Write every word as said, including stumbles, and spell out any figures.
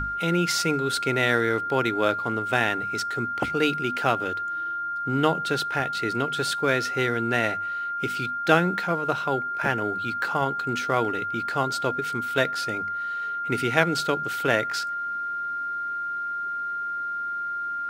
Any single skin area of bodywork on the van is completely covered, not just patches, not just squares here and there. If you don't cover the whole panel, you can't control it, you can't stop it from flexing. And if you haven't stopped the flex,